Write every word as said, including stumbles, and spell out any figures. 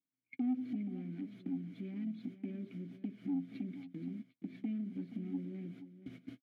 Since we were from jams filled with different tinctures, the field was now red.